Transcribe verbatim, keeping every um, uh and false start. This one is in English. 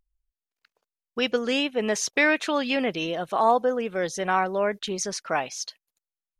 We believe in the spiritual unity of all believers in our Lord Jesus Christ.